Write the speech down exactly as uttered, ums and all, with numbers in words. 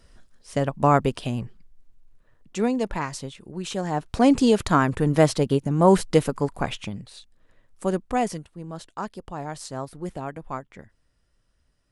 said Barbicane. During the passage, we shall have plenty of time to investigate the most difficult questions. For the present, we must occupy ourselves with our departure.